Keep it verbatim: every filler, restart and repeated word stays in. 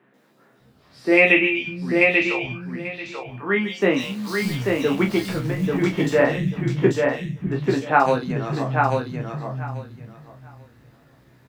Sanity, sanity, sanity, three things, three things that we can commit, that we can today, to today, this mentality in our mentality in our heart.